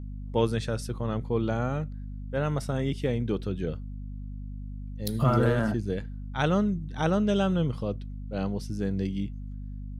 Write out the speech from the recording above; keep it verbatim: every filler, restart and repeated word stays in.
بازنشسته کنم کلا، برم مثلا یکی از این دوتا جا. آره. چیزه الان الان دلم نمیخواد برم واسه زندگی